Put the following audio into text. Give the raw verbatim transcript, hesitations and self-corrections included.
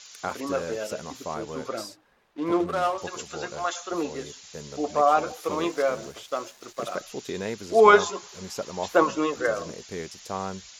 After setting off fireworks, e no verão temos que fazer com mais formigas. Poupar para o inverno, estamos preparados. Hoje estamos no inverno.